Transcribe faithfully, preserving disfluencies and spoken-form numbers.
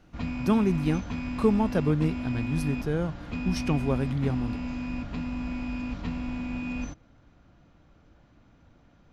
dans les liens comment t'abonner à ma newsletter où je t'envoie régulièrement.